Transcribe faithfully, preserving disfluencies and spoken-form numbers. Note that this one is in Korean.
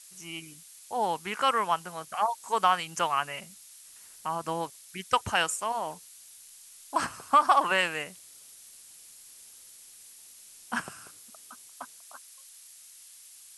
지 어 밀가루로 만든 건 아 그거 나는 인정 안 해. 아 너 밀떡파였어? 왜, 왜?